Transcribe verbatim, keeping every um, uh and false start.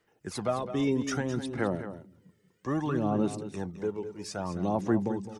It's about being transparent, brutally honest, and biblically sound, and offering both